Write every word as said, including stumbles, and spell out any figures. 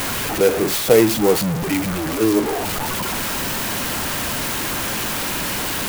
that his face wasn't even visible.